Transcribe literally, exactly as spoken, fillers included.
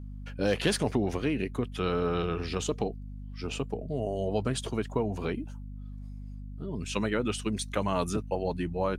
Euh, qu'est-ce qu'on peut ouvrir? Écoute, euh, je sais pas. Je sais pas. On va bien se trouver de quoi ouvrir. On est sûrement capable de se trouver une petite commandite pour avoir des boîtes